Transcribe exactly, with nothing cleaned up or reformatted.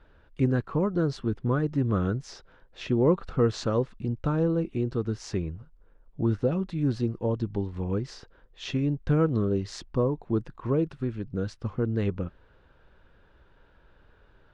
In accordance with my demands, she worked herself entirely into the scene. Without using audible voice, she internally spoke with great vividness to her neighbor.